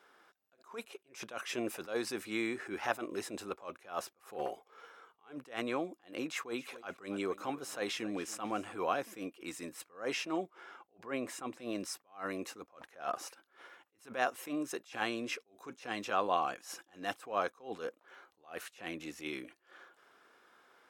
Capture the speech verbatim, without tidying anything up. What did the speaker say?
A quick introduction for those of you who haven't listened to the podcast before. I'm Daniel, and each week I bring you a conversation with someone who I think is inspirational or brings something inspiring to the podcast. It's about things that change or could change our lives, and that's why I called it Life Changes You.